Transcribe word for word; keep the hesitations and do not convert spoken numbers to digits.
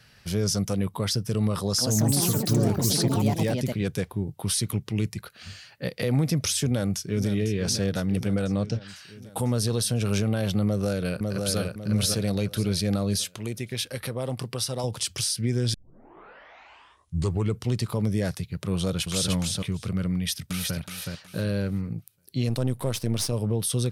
vês António Costa ter uma relação, relação muito sortuda com o ciclo mediático e até com, com o ciclo político. É, é muito impressionante, eu diria, e essa era a minha primeira nota, como as eleições regionais na Madeira, Madeira apesar de merecerem leituras e análises políticas, acabaram por passar algo despercebidas da bolha político-mediática, para usar a expressão que o primeiro-ministro prefere. Um, e António Costa e Marcelo Rebelo de Sousa